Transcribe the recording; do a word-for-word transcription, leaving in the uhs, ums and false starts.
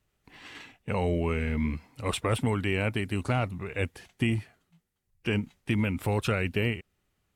Og, øh, og spørgsmålet det er, det, det er jo klart, at det, den, det man foretager i dag,